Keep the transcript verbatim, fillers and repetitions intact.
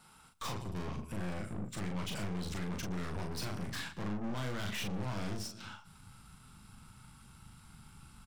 culpable uh, very much and was very much aware of what was happening. But my reaction was,